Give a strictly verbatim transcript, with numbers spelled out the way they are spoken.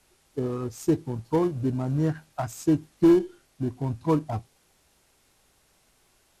euh, ces contrôles de manière à ce que le contrôle